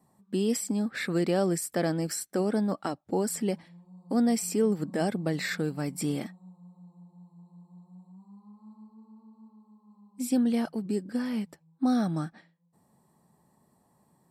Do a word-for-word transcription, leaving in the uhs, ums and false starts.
Песню швырял из стороны в сторону, а после уносил в дар большой воде. «Земля убегает, мама!»